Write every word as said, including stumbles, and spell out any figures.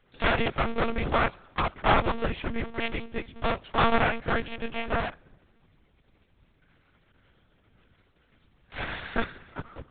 decide if I'm going to be watching. I probably should be reading these books. Why would I encourage you to do that?